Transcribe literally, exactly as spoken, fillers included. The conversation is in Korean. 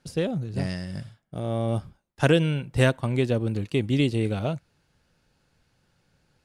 했어요. 그래서 네. 어, 다른 대학 관계자분들께 미리 저희가